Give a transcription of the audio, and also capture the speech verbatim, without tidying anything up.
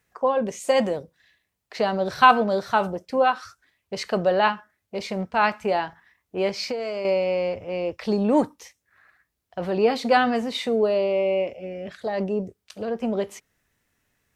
הכל בסדר. כשהמרחב הוא מרחב בטוח, יש קבלה, יש אמפתיה, יש אה, אה, כלילות, אבל יש גם איזשהו, אה, אה, איך להגיד, לא יודעת אם רצינות.